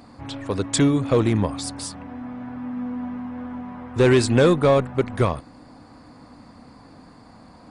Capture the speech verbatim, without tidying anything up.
for the two holy mosques. There is no God but God.